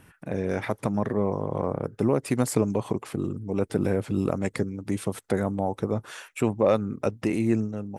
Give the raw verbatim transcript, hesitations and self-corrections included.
آه، حتى مرة دلوقتي مثلا بخرج في المولات اللي هي في الأماكن النظيفة في التجمع وكده. شوف بقى إن قد إيه إن